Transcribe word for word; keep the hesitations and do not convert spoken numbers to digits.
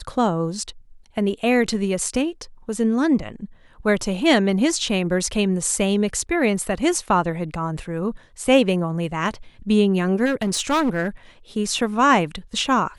closed, and the heir to the estate was in London, where to him in his chambers came the same experience that his father had gone through, saving only that, being younger and stronger, he survived the shock.